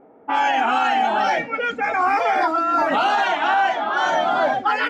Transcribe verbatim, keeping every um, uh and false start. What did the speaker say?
हाय हाय हाय हाय हाय हाय